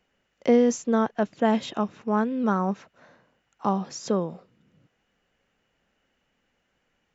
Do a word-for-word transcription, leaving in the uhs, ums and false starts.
It is not a flash of one month or so.